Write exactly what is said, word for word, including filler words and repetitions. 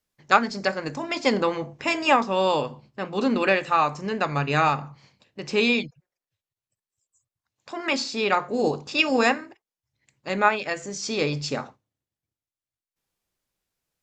나는 진짜 근데 톰미 씨는 너무 팬이어서 그냥 모든 노래를 다 듣는단 말이야. 근데 제일 톰미 씨라고 T-O-M M-I-S-C-H야.